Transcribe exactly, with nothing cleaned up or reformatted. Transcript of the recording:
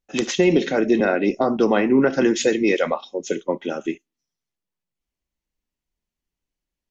li tnejn mill-kardinali għandhom għajnuna tal-infermiera magħhom fil-konklavi.